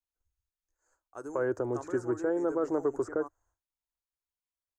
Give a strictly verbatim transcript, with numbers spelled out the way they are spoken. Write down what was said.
Поэтому чрезвычайно важно выпускать